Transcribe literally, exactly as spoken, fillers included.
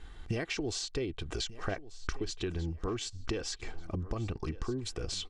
The actual state of this cracked, twisted, and burst disc abundantly proves this.